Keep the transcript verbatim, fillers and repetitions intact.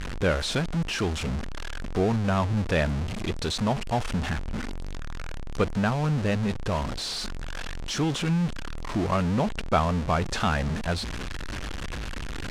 There are certain children, born now and then. It does not often happen, but now and then it does. Children who are not bound by time as